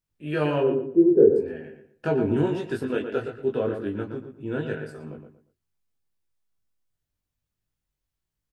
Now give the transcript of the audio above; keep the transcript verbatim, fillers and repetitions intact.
いやー、行ってみたいですね。多分日本人ってそんな行ったことある人いなく、いないんじゃないですか、あんまり。